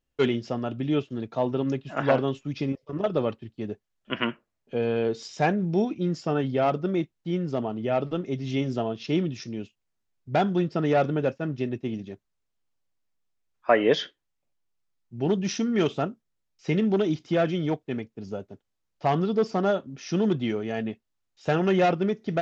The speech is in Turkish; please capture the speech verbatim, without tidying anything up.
böyle insanlar biliyorsun hani kaldırımdaki Aha. sulardan su içen insanlar da var Türkiye'de. Hı hı. Ee, sen bu insana yardım ettiğin zaman, yardım edeceğin zaman şey mi düşünüyorsun? Ben bu insana yardım edersem cennete gideceğim. Hayır. Bunu düşünmüyorsan senin buna ihtiyacın yok demektir zaten. Tanrı da sana şunu mu diyor yani sen ona yardım et ki